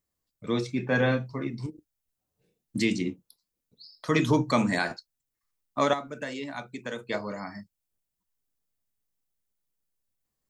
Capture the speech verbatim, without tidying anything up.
रोज की तरह थोड़ी धूप, जी जी थोड़ी धूप कम है आज। और आप बताइए आपकी तरफ क्या हो रहा है?